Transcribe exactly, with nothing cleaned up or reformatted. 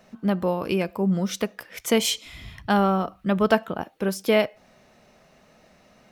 nebo i jako muž, tak chceš, uh, nebo takhle, prostě